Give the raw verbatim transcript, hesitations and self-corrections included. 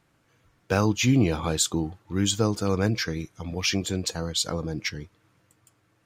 Bell Junior High School, Roosevelt Elementary, and Washington Terrace Elementary.